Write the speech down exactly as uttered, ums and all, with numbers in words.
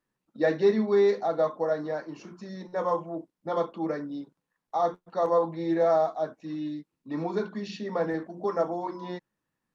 yageriwe agakoranya inshuti n'abaturanyi akababwira ati nimuze twishimane kuko nabonye